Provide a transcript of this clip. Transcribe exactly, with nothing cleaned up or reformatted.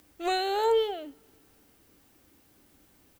มึง